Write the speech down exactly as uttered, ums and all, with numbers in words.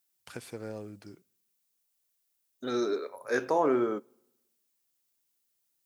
préféré à eux deux? Euh, étant le